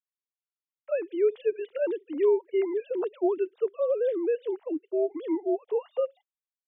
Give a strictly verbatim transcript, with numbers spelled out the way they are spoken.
Bei Biochip ist eine biochemische Methode zur parallelen Messung von Proben im Motorsatz.